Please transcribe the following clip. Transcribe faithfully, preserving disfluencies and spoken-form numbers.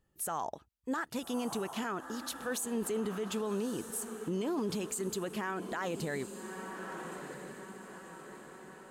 It's all, not taking into account each person's individual needs. Noom takes into account dietary